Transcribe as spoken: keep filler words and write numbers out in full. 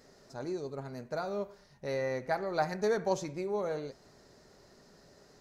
salido, otros han entrado. Eh, Carlos, la gente ve positivo el...